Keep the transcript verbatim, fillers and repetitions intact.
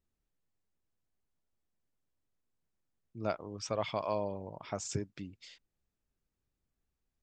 لا بصراحة اه حسيت بيه.